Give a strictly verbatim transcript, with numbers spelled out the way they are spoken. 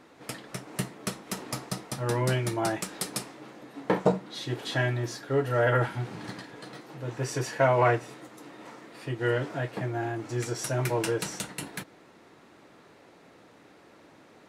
ruining my cheap Chinese screwdriver. But this is how I figure I can uh, disassemble this.